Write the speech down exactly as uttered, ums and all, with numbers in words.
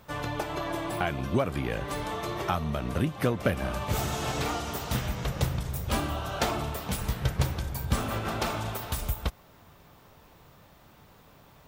En Guàrdia, amb Enric Alpena.